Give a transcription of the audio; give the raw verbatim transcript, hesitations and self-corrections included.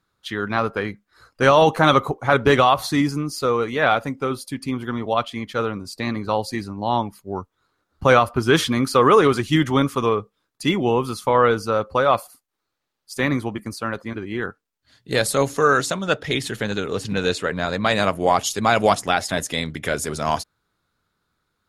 year. Now that they they all kind of had a big off season, so yeah, I think those two teams are going to be watching each other in the standings all season long for playoff positioning. So really, it was a huge win for the T-Wolves as far as uh, playoff standings will be concerned at the end of the year. Yeah, so for some of the Pacer fans that are listening to this right now, they might not have watched. They might have watched last night's game because it was an awesome.